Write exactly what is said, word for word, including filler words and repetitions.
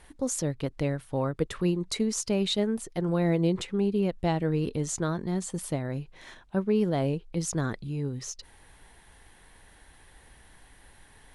circuit therefore between two stations, and where an intermediate battery is not necessary, a relay is not used.